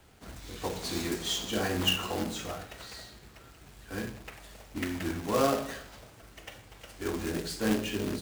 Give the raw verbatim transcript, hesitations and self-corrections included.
The property you exchange contracts. Okay? You do work, building extensions,